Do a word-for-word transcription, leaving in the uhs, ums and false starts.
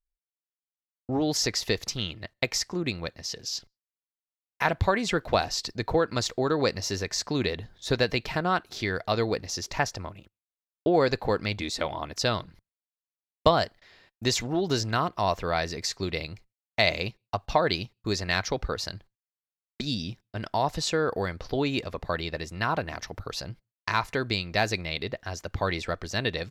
Rule six fifteen. Excluding witnesses. At a party's request, the court must order witnesses excluded so that they cannot hear other witnesses' testimony, or the court may do so on its own. But this rule does not authorize excluding A. a party who is a natural person, B. an officer or employee of a party that is not a natural person, after being designated as the party's representative